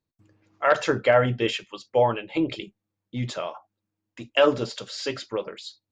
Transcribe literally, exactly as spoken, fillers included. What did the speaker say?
Arthur Gary Bishop was born in Hinckley, Utah, the eldest of six brothers.